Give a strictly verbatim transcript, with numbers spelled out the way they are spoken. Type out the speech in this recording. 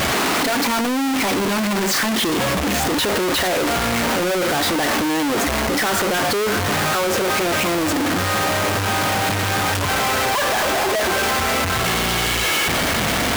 Don't tell me that you don't have this country. It's the triple trade. Oh really gosh, I'm back to the nineties. The toss of that dude, always with a pair of panties in them.